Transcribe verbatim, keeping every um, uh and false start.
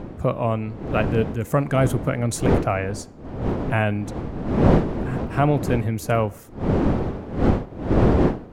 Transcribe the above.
put on, like the, the front guys were putting on slick tyres, and Hamilton himself